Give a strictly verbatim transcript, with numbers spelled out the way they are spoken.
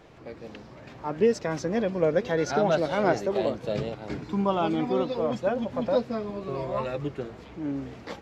Bez konditsioner bularda koreyskiy mashina hammasida bo'ladi. Tumbalarni ham ko'rib turasizlar, bu qator. Mana butun.